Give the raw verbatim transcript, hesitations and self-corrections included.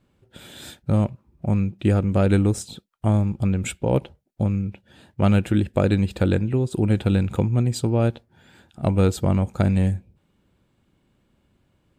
Ja, und die hatten beide Lust ähm, an dem Sport und waren natürlich beide nicht talentlos. Ohne Talent kommt man nicht so weit, aber es waren auch keine